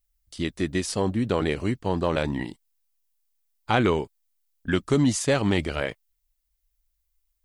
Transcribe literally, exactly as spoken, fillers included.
qui était descendu dans les rues pendant la nuit. Allô? Le commissaire Maigret.